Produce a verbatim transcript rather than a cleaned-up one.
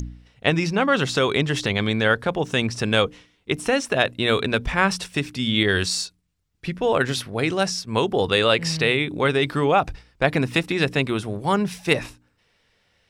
And these numbers are so interesting. I mean, there are a couple of things to note. It says that, you know, in the past fifty years, people are just way less mobile. They like mm-hmm. stay where they grew up. Back in the fifties, I think it was one-fifth.